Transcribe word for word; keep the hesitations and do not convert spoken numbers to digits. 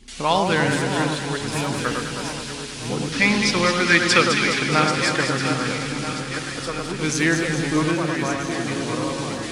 But all their endeavors were to no purpose. What pains soever they took, they could not discover nothing. The vizier concluded